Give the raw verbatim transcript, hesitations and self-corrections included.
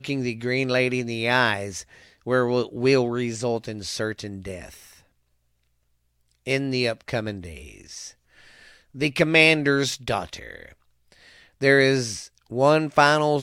looking the green lady in the eyes where will, will result in certain death in the upcoming days. The Commander's Daughter. There is one final